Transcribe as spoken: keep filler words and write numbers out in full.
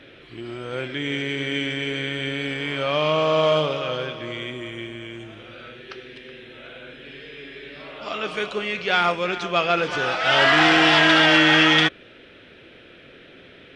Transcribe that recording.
يا لي يا لي حالا فکر کن یک گهواره تو بغلته علی